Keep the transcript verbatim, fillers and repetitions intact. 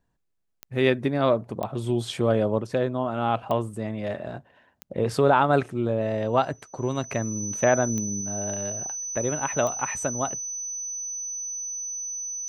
هي الدنيا بتبقى حظوظ شوية برضه، يعني نوع من أنواع الحظ يعني. آه، آه، سوق العمل ل- وقت كورونا كان فعلا آه، تقريبا أحلى أحسن وقت.